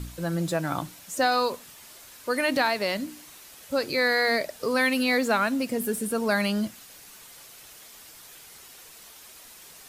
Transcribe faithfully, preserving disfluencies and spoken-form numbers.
for them in general. So we're going to dive in. Put your learning ears on because this is a learning